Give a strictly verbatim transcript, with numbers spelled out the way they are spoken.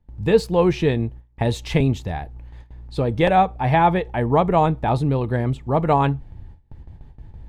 This lotion has changed that. So I get up, I have it, I rub it on, one thousand milligrams, rub it on.